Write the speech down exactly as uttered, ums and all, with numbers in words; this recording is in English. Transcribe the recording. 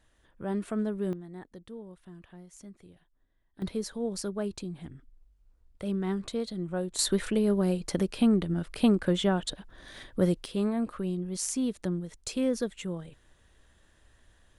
ran from the room and at the door found Hyacinthia, and his horse awaiting him. They mounted and rode swiftly away to the kingdom of King Kojata, where the king and queen received them with tears of joy.